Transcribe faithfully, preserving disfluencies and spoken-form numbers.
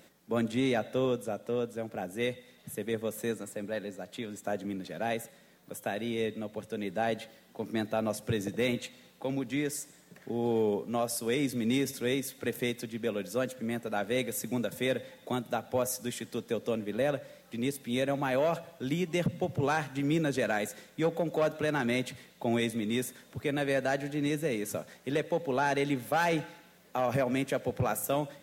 Bom dia a todos, a todos. É um prazer receber vocês na Assembleia Legislativa do Estado de Minas Gerais. Gostaria, na oportunidade, de cumprimentar nosso presidente. Como diz o nosso ex-ministro, ex-prefeito de Belo Horizonte, Pimenta da Veiga, segunda-feira, quando da posse do Instituto Teotônio Vilela, Vinícius Pinheiro é o maior líder popular de Minas Gerais. E eu concordo plenamente com o ex-ministro, porque, na verdade, o Diniz é isso. Ó. Ele é popular, ele vai ao, realmente à população